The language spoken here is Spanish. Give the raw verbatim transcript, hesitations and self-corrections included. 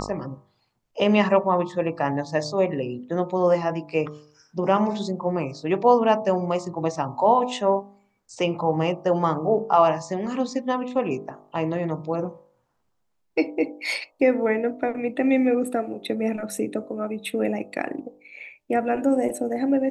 semana, es mi arroz con habichuela y carne. O sea, eso es ley. Yo no puedo dejar de que durar mucho sin comer eso. Yo puedo durarte un mes sin comer sancocho, sin comerte un mangú. Ahora, sin un arrocito y una habichuelita. Ay, no, yo no puedo. Qué bueno, para mí también me gusta mucho mi arrocito con habichuela y carne. Y hablando de eso, déjame ver